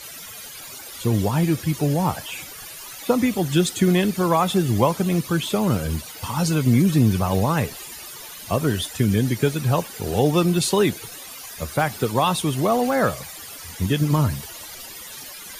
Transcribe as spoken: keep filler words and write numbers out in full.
So why do people watch? Some people just tune in for Ross's welcoming persona and positive musings about life. Others tuned in because it helped lull them to sleep, a fact that Ross was well aware of and didn't mind.